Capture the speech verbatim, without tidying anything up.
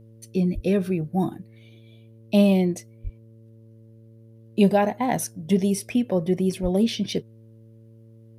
in everyone. And you got to ask, do these people, do these relationships